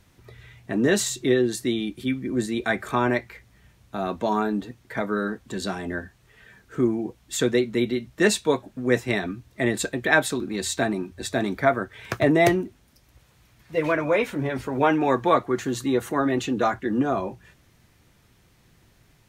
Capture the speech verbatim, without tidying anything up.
And this is the, he was the iconic uh, Bond cover designer who, so they, they did this book with him, and it's absolutely a stunning, a stunning cover. And then they went away from him for one more book, which was the aforementioned Doctor No.